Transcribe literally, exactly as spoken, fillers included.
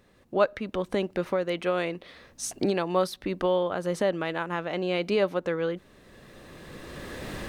what people think before they join. You know, most people, as I said, might not have any idea of what they're really